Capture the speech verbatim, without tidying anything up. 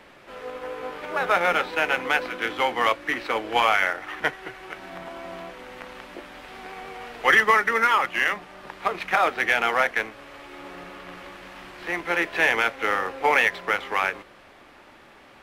Never heard of sending messages over a piece of wire. What are you going to do now, Jim? Punch cows again, I reckon. Seemed pretty tame after Pony Express riding.